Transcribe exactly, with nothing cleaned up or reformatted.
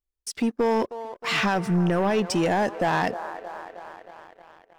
people have no idea that